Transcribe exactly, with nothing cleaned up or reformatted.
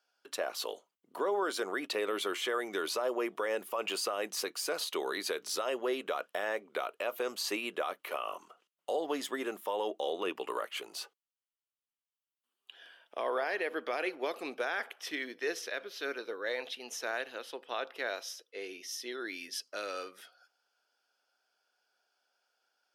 Tassel. Growers and retailers are sharing their Xyway brand fungicide success stories at xyway dot ag dot f m c dot com. Always read and follow all label directions. All right, everybody, welcome back to this episode of the Ranching Side Hustle Podcast, a series of